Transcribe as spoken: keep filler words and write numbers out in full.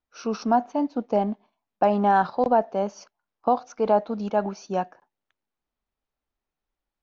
Susmatzen zuten, baina aho batez hortz geratu dira guziak.